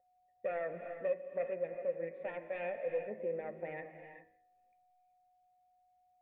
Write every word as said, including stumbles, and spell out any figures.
So this represents the root chakra. It is a female plant.